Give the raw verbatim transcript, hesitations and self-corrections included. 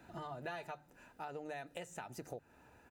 อ๋อได้ครับโรงแรม เอส สามสิบหก